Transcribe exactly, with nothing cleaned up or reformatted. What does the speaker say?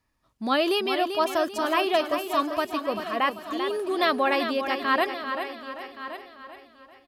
मैले मेरो पसल चलाइरहेको सम्पत्तिको भाडा तीन गुणा बढाइदिएका कारण